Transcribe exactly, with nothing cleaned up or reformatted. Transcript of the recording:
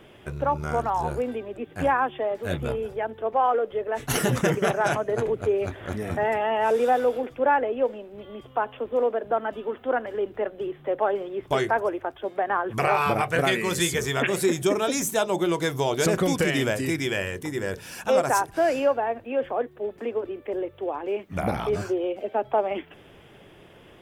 Purtroppo Mannaggia. no, quindi mi dispiace, eh. tutti eh gli antropologi e classifici verranno delusi. Eh, a livello culturale io mi, mi spaccio solo per donna di cultura nelle interviste, poi negli spettacoli poi, faccio ben altro. Brava, perché è così che si fa, così i giornalisti hanno quello che vogliono e tu ti diverti, ti diverti, ti diverti. Allora, esatto, si... io, io ho il pubblico di intellettuali, Brava. quindi esattamente.